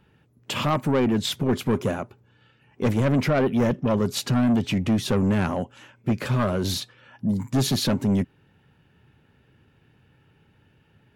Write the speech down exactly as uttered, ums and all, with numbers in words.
top-rated sportsbook app. If you haven't tried it yet, well, it's time that you do so now, because this is something you